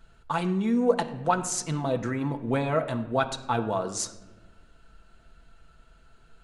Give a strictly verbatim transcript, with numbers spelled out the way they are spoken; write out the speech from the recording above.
I knew at once in my dream where and what I was.